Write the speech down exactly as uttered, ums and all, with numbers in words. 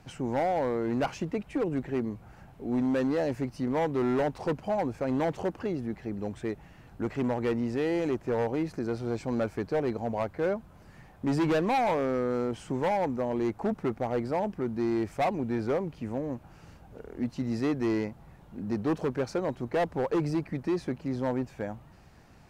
souvent euh, une architecture du crime, ou une manière effectivement de l'entreprendre, de faire une entreprise du crime. Donc c'est le crime organisé, les terroristes, les associations de malfaiteurs, les grands braqueurs, mais également euh, souvent dans les couples par exemple, des femmes ou des hommes qui vont euh, utiliser des, des, d'autres personnes en tout cas pour exécuter ce qu'ils ont envie de faire.